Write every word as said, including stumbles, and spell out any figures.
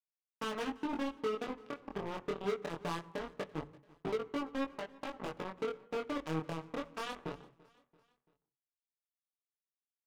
मवेशी भी केवल कुछ दिनों के लिए प्रचार कर सके, लेकिन वे सत्तर लोगों के छोटे अंगों को काट दें।